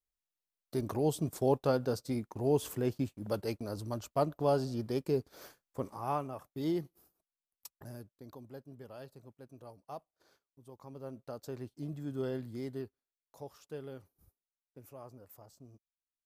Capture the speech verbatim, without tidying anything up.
den großen Vorteil, dass die großflächig überdecken. Also man spannt quasi die Decke von A nach B, äh, den kompletten Bereich, den kompletten Raum ab. Und so kann man dann tatsächlich individuell jede Kochstelle, den Frasen erfassen